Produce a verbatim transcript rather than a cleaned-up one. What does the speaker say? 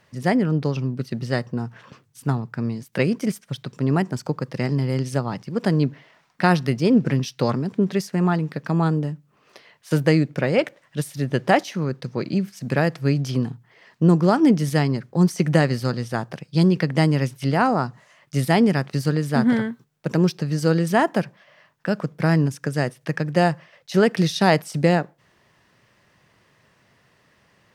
Дизайнер, он должен быть обязательно с навыками строительства, чтобы понимать, насколько это реально реализовать. И вот они каждый день брейнштормят внутри своей маленькой команды, создают проект, рассредотачивают его и собирают воедино. Но главный дизайнер, он всегда визуализатор. Я никогда не разделяла дизайнера от визуализатора, угу. потому что визуализатор, как вот правильно сказать, это когда человек лишает себя